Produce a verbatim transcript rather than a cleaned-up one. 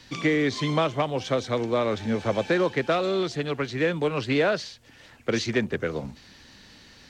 Que sin más vamos a saludar al señor Zapatero. ¿Qué tal, señor presidente? Buenos días. Presidente, perdón.